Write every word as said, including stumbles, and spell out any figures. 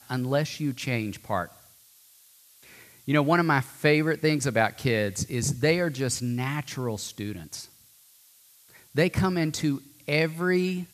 unless you change part. You know, one of my favorite things about kids is they are just natural students. They come into every